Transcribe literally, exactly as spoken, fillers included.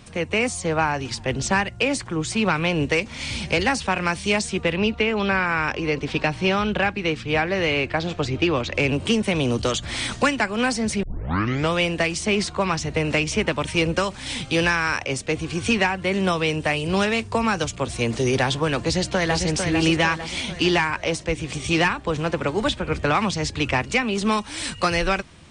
Este test se va a dispensar exclusivamente en las farmacias y permite una identificación rápida y fiable de casos positivos en quince minutos. Cuenta con una sensibilidad noventa y seis coma setenta y siete por ciento y una especificidad del noventa y nueve coma dos por ciento. Y dirás, bueno, ¿qué es esto de la sensibilidad y la especificidad? Pues no te preocupes porque te lo vamos a explicar ya mismo con Eduardo